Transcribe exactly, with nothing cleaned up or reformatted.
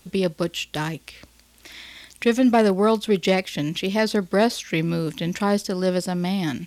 be a butch dyke. Driven by the world's rejection, she has her breasts removed and tries to live as a man.